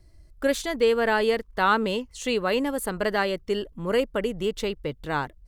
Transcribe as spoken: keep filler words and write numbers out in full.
கிருஷ்ணதேவராயர் தாமே ஸ்ரீ வைணவ சம்பிரதாயத்தில் முறைப்படி தீட்சை பெற்றார்.